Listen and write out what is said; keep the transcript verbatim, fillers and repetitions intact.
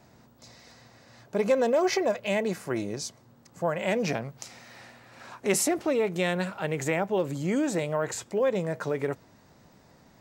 But again, the notion of antifreeze for an engine is simply, again, an example of using or exploiting a colligative.